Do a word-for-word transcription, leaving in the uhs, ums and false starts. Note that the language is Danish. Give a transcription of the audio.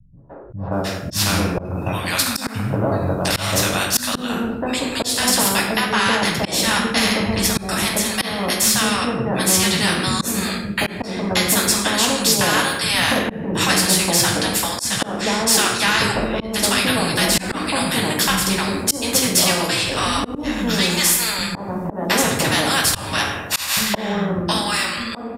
Så må vi også kontakte dem. Der er nødt til at være skrevet. Min største frygt er bare, at hvis jeg øh, ligesom går hen til en mand, at så man siger det der med sådan, at, at sådan som relationen starter, det er højst sandsynligt sådan, den fortsætter. Så jeg er jo, det tror jeg ikke, der er nogen, der er tvivl om, enormt handlekraft, enormt initiativrig og rimelig sådan, altså det kan være noget af et stormvejr. Og øhm,